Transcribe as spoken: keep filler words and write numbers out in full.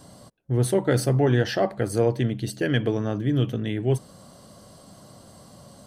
Высокая соболья шапка с золотыми кистями была надвинута на его